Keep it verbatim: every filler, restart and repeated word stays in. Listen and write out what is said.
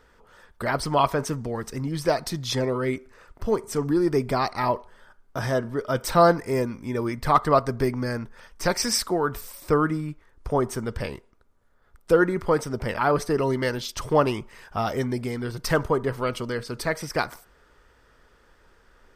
grab some offensive boards, and use that to generate points. So really they got out ahead a ton, and you know we talked about the big men. Texas scored thirty points in the paint. thirty points in the paint. Iowa State only managed twenty uh, in the game. There's a ten-point differential there. So Texas got